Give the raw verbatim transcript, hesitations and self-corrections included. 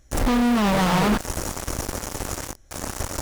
จริงเหรอ